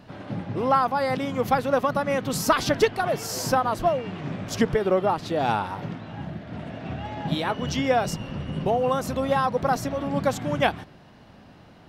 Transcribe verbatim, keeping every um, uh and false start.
Lá vai Elinho, faz o levantamento. Sacha de cabeça nas mãos de Pedro Garcia. Iago Dias. Bom lance do Iago para cima do Lucas Cunha.